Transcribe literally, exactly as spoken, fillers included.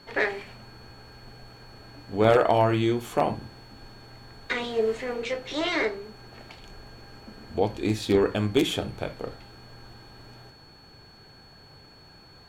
Where are you from? I am from Japan. What is your ambition, Pepper?